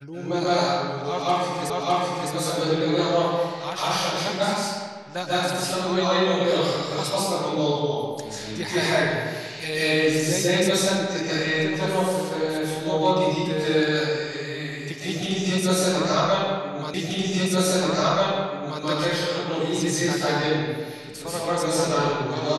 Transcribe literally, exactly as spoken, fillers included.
لا خصصنا الموضوع دي حاجه. ازاي مثلا تعرف في موضوع جديد، تكنيك جديد مثلا اتعمل، تكنيك جديد مثلا اتعمل وما عندكش خبره فيه، ازاي تتعلم؟ تتفرج مثلا على